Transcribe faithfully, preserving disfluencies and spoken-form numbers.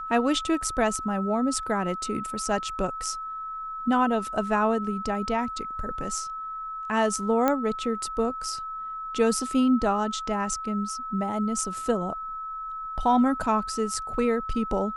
I wish to express my warmest gratitude for such books, not of avowedly didactic purpose, as Laura Richards' books, Josephine Dodge Daskim's Madness of Philip, Palmer Cox's Queer People,